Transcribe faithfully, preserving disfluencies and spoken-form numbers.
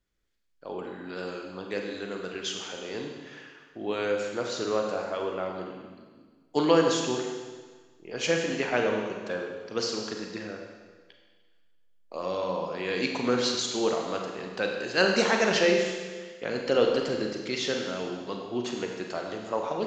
أو ال المجال اللي أنا بادرسه حاليًا، وفي نفس الوقت هاحاول أعمل online store. يعني شايف إن دي حاجة ممكن تتعمل، أنت بس ممكن تدّيها آه، هي e-commerce store عامةً. يعني أنت د أنا دي حاجة أنا شايف، يعني أنت لو اديتها dedication أو مجهود في إنك تتعلمها وحاولت